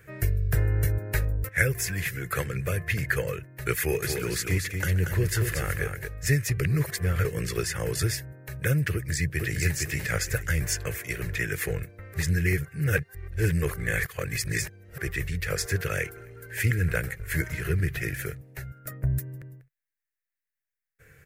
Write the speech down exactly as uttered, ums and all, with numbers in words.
Herzlich willkommen bei P-Call. Bevor es losgeht, eine kurze Frage. Sind Sie Benutzungsnachbar unseres Hauses? Dann drücken Sie bitte jetzt die Taste eins auf Ihrem Telefon. Bitte die Taste drei. Vielen Dank für Ihre Mithilfe.